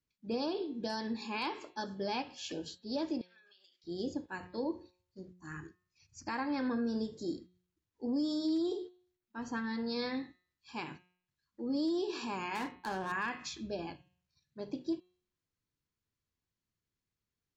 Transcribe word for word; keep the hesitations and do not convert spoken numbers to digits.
They don't have a black shoes. Dia tidak memiliki sepatu hitam. Sekarang yang memiliki. We, pasangannya have. We have a large bed. Berarti kita